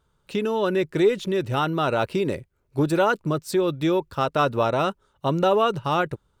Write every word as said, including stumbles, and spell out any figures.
ખીનો અને ક્રેઝને ધ્યાનમાં રાખીને, ગુજરાત મત્સ્યોદ્યોગ ખાતા દ્વારા, અમદાવાદ હાટ